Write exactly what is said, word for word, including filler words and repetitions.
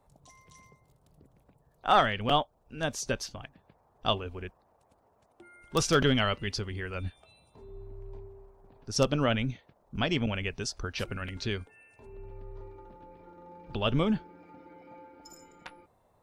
Alright, well, that's that's fine. I'll live with it. Let's start doing our upgrades over here, then. This up and running. Might even want to get this perch up and running, too. Blood Moon?